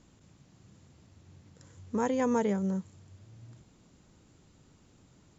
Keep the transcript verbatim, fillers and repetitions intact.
марья моревна